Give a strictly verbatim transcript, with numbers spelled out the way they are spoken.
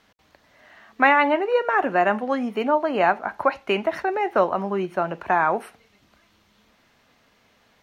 Mae angen iddi ymarfer am flwyddyn o leiaf ac wedyn dechrau meddwl am lwyddo yn y prawf.